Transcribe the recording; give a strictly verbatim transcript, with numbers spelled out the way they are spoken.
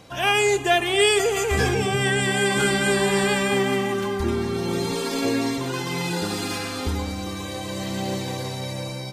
ای دریغ